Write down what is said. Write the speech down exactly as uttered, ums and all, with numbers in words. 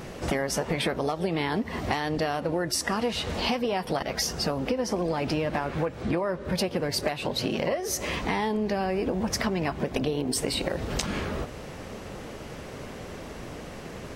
There's a picture of a lovely man and uh, the word Scottish Heavy Athletics. So give us a little idea about what your particular specialty is and uh, you know, what's coming up with the games this year.